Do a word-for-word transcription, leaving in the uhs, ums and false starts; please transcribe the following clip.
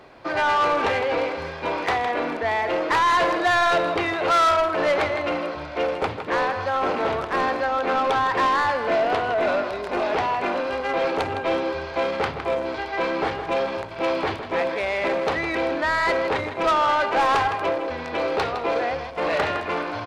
Lonely, and that I love you only. I don't know, I don't know why I love you, but I do. I can't sleep nights because I